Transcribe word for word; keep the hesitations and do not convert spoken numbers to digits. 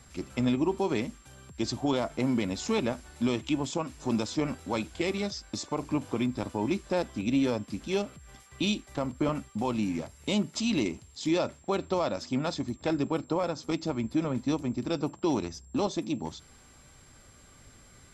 Que en el grupo B, que se juega en Venezuela, los equipos son Fundación Guayquerias, Sport Club Corinthians Paulista, Tigrillo de Antiquío y Campeón Bolivia. En Chile, ciudad, Puerto Varas, Gimnasio Fiscal de Puerto Varas, fecha veintiuno, veintidós, veintitrés de octubre. Los equipos